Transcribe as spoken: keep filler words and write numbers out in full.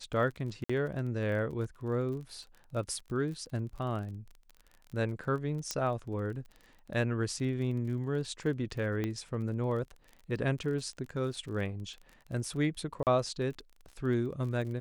darkened here and there with groves of spruce and pine, then curving southward and receiving numerous tributaries from the north, it enters the coast range and sweeps across it through a magnificent